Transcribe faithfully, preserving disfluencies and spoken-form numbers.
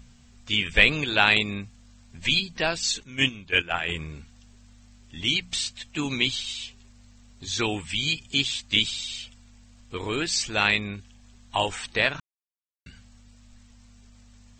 Die Wänglein wie das Mündelein, liebst du mich, so wie ich dich, Röslein auf der